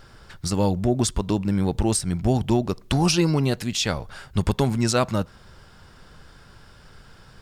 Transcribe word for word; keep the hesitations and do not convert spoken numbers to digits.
взывал к Богу с подобными вопросами. Бог долго тоже ему не отвечал, но потом внезапно